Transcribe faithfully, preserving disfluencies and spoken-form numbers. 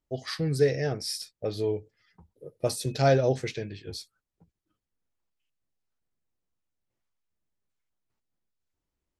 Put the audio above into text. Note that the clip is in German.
auch schon sehr ernst. Also, was zum Teil auch verständlich ist.